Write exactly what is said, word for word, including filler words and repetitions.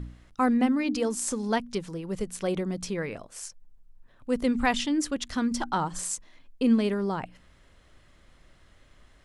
Our memory deals selectively with its later materials, with impressions which come to us in later life.